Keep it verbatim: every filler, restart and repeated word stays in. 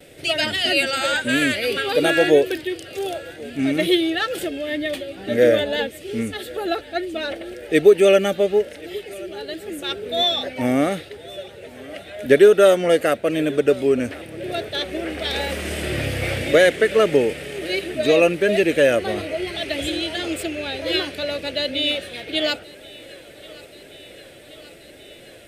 Hmm. Kenapa Bu? Hmm. Ada hilang semuanya udah jualan. Hmm. Balakan Bang. Ibu jualan apa Bu? Jualan sembako. Hah? Jadi udah mulai kapan ini berdebu nih? Dua tahun Pak. Bepek lah Bu. Jualan pian jadi kayak apa? Ada hilang semuanya. Kalau kada di di lap